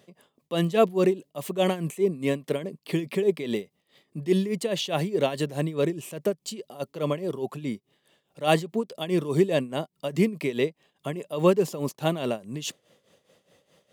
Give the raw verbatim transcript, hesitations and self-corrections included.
पंजाबवरील अफगाणांचे नियंत्रण खिळखिळे केले. दिल्लीच्या शाही राजधानीवरील सततची आक्रमणे रोखली. राजपूत आणि रोहिल्यांना अधीन केले आणि अवध संस्थानाला निष